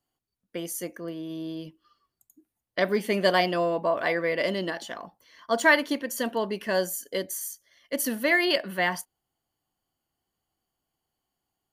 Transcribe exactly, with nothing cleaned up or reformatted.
basically everything that I know about Ayurveda in a nutshell. I'll try to keep it simple because it's it's a very vast